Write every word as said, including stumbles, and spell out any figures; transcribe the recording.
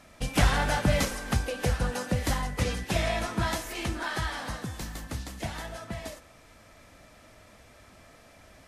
Cada vez que yo puedo pensarte quiero más y más. Ya lo ves.